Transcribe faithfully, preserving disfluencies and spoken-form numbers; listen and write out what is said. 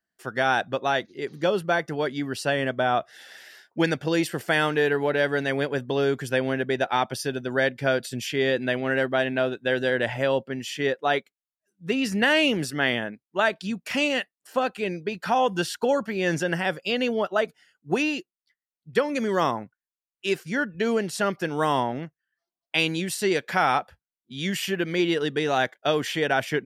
forgot, but like it goes back to what you were saying about when the police were founded or whatever, and they went with blue because they wanted to be the opposite of the redcoats and shit, and they wanted everybody to know that they're there to help and shit. Like these names, man, like you can't fucking be called the Scorpions and have anyone like we don't get me wrong. If you're doing something wrong and you see a cop, you should immediately be like, oh shit, I shouldn't